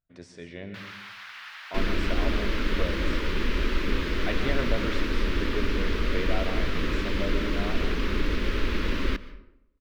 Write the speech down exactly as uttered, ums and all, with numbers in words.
decision on this album, but I can't remember specifically if there's a fade out on somebody or not.